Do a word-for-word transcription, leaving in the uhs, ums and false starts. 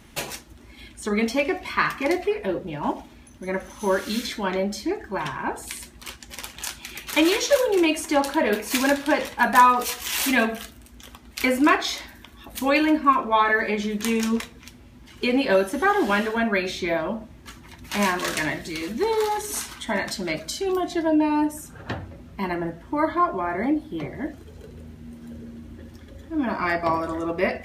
So we're going to take a packet of the oatmeal. We're going to pour each one into a glass. And usually when you make stale cut oats, you want to put about, you know, as much boiling hot water as you do in the oats, about a one to one ratio. And we're going to do this. Try not to make too much of a mess. And I'm going to pour hot water in here. I'm going to eyeball it a little bit